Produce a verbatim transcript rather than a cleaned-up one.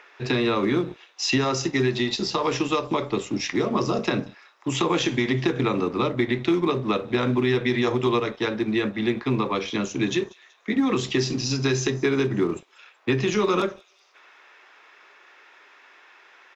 Netanyahu'yu siyasi geleceği için savaş uzatmakla suçluyor ama zaten bu savaşı birlikte planladılar, birlikte uyguladılar. Ben buraya bir Yahudi olarak geldim diyen Blinken'la başlayan süreci biliyoruz. Kesintisiz destekleri de biliyoruz. Netice olarak